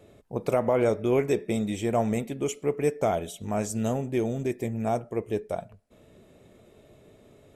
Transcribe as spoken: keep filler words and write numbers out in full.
O trabalhador depende geralmente dos proprietários, mas não de um determinado proprietário.